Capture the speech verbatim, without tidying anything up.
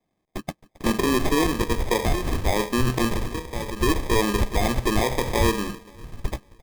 Die Kommission wird es voranschreiten und die Durchführung des Plans genau verfolgen.